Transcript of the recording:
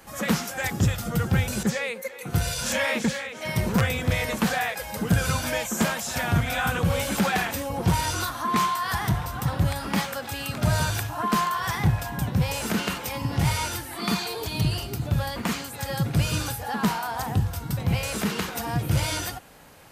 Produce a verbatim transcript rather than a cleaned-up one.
Say she stack chips for the rainy day. Jay, Rain Man is back with Little Miss Sunshine. Rihanna, where you at? You have my heart, and we'll never be worlds apart. Maybe in magazines, but you still be my star. Baby, cause in the